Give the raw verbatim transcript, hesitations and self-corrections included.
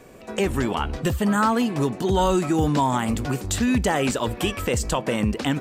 Everyone, the finale will blow your mind with two days of GeekFest Top End and